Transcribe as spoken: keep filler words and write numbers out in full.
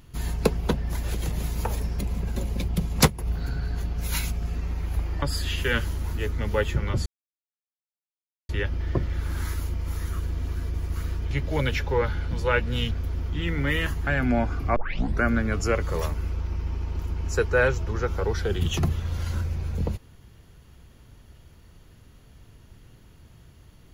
У нас ще, як ми бачимо, у нас є віконечко задній, і ми маємо утемнення дзеркала. Це теж дуже хороша річ.